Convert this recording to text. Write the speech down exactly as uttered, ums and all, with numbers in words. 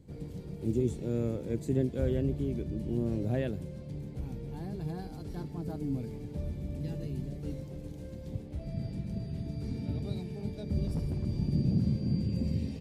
जो इस एक्सीडेंट यानी कि घायल है? घायल है और चार पांच आदमी मर गए, ज़्यादा ही ज़्यादा लगभग हमको मतलब बीस